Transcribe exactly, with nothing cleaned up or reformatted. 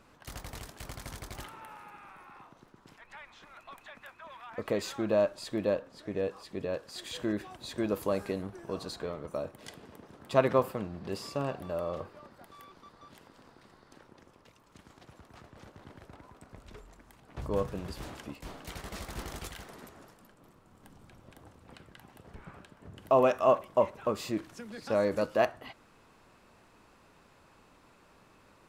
Okay, screw that, screw that, screw that, screw that, screw, screw the flanking. We'll just go and revive. Try to go from this side? No. Go up and just be. Oh wait, oh, oh, oh shoot. Sorry about that.